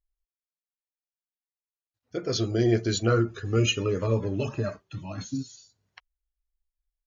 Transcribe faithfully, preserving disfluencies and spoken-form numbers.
That doesn't mean if there's no commercially available lockout devices